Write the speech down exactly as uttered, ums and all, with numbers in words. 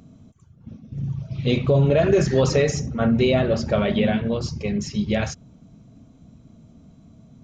Y con grandes voces mandé a los caballerangos que ensillasen